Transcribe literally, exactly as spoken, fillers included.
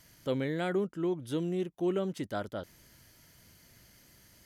तमिळनाडूंत लोक जमनीर कोलम चितारतात.